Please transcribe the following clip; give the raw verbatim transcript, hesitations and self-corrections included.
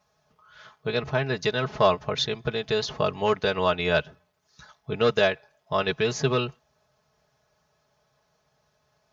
We can find the general form for simple interest for more than one year. We know that on a principal